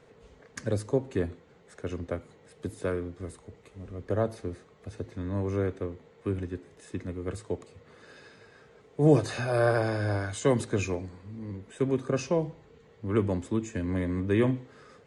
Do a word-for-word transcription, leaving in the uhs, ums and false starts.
раскопки, скажем так, специальные раскопки, операцию спасательную, но уже это выглядит действительно как раскопки. Вот, что вам скажу, все будет хорошо, в любом случае мы надаем